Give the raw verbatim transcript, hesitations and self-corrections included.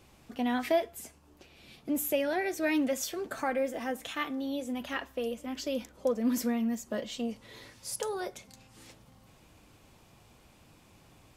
looking outfits. And Sailor is wearing this from Carter's. It has cat knees and a cat face. And actually, Holden was wearing this, but she stole it.